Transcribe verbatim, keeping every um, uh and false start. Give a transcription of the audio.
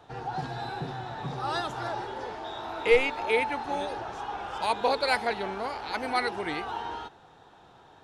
এই এইটুকু অব্যাহত রাখার জন্য আমি মনে করি